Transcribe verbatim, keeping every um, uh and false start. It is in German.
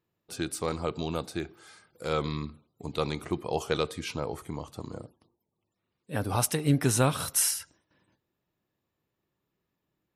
zweieinhalb Monate ähm, und dann den Club auch relativ schnell aufgemacht haben. Ja, ja, du hast ja ihm gesagt,